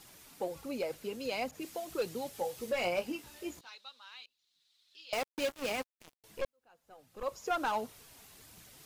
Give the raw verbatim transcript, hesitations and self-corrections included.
ponto i f m s ponto edu ponto b r e saiba mais. I F M S, Educação Profissional.